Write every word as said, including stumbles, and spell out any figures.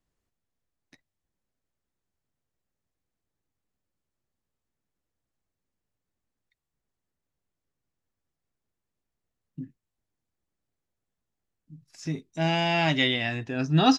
Sí, ah, ya, ya, ya, entiendo. No,